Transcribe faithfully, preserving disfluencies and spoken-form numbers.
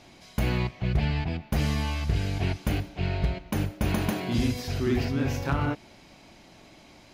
It's Christmas time.